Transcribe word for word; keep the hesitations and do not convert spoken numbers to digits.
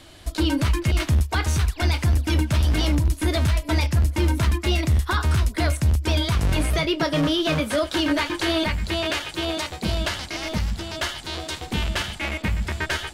Keep rocking, watch out when I come through banging. Move to the right when I come through rocking. Hardcore girls keep it locking, steady bugging me at the door. Keep knocking, knocking, knocking.